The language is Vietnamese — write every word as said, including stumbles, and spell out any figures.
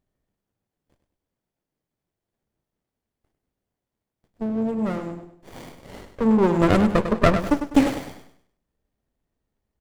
Nhưng mà con người mà âm Phật có cảm xúc chứ.